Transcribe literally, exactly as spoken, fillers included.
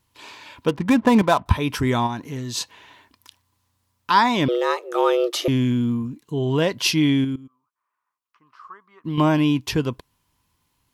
But the good thing about Patreon is I am not going to let you contribute money to the